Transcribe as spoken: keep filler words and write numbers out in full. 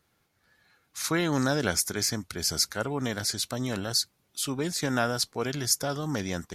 Fue una de las tres empresas carboneras españolas subvencionadas por el Estado mediante